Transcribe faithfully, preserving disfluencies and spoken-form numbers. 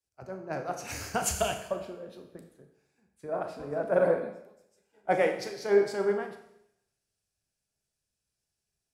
I don't know. That's that's a controversial thing to, to actually. I don't know. Okay, so so, so we mentioned.